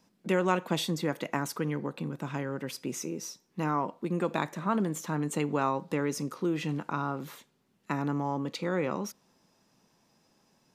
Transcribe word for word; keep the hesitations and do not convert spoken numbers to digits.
there are a lot of questions you have to ask when you're working with a higher order species. Now, we can go back to Hahnemann's time and say, well, there is inclusion of animal materials.